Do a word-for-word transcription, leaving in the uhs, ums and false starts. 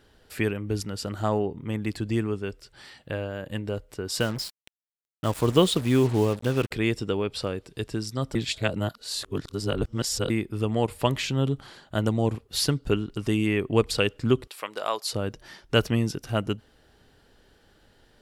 fear in business and how mainly to deal with it uh, in that uh, sense. Now, for those of you who have never created a website, it is not the more functional and the more simple the website looked from the outside. That means it had the